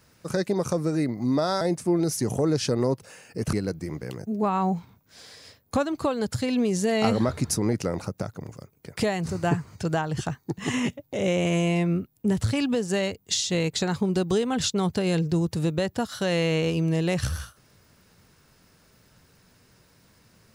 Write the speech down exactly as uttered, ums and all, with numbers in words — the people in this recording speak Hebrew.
לשחק עם החברים. מה מיינדפולנס יכול לשנות את ילדים באמת? וואו. קודם כל נתחיל מזה... הרמה קיצונית להנחתה כמובן. כן, כן תודה, תודה לך. נתחיל בזה שכשאנחנו מדברים על שנות הילדות, ובטח אם נלך...